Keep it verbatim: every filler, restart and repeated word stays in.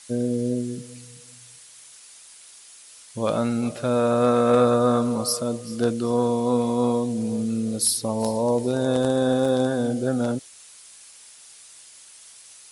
وأنت مسدد للصواب بمن